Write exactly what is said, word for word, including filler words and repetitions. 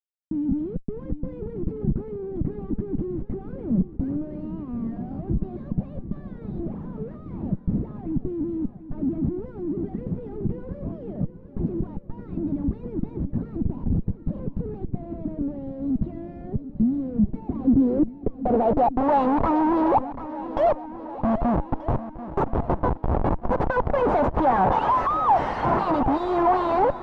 But if I get one on Princess Joe. And if you win,